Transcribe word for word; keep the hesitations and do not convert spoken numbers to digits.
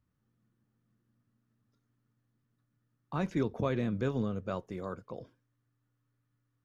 I feel quite ambivalent about the article.